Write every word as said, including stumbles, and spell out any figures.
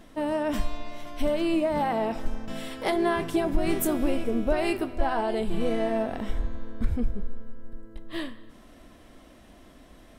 Hey, yeah. And I can't wait till we can break up out of here.